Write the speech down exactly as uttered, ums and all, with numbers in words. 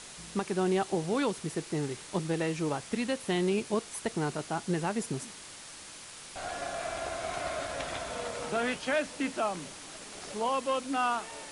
Македонија овој осми септември одбележува три децении од стекнатата независност. Да ви честитам, слободна